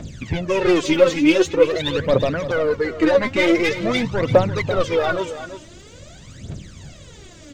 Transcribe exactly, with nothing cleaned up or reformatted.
y fin de reducir los siniestros en el departamento. Créanme que es muy importante que los ciudadanos